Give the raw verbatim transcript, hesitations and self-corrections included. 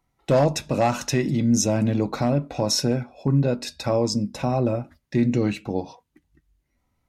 Dort brachte ihm seine Lokalposse hunderttausend Taler den Durchbruch.